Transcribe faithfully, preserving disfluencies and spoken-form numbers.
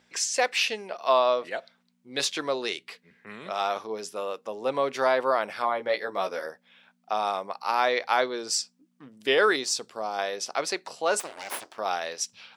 exception of yep. Mister Malik, mm-hmm. uh, who was the, the limo driver on How I Met Your Mother. Um, I I was very surprised. I would say pleasantly surprised